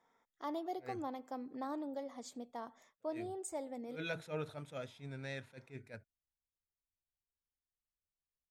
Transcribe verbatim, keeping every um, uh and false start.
أنيவருக்கும் تمام. வணக்கம். நான் உங்கள் ஹஷ்மிதா. تمام. பொன்னியின் செல்வனில் بيقول لك ثورة خمسة وعشرين يناير فاكر كانت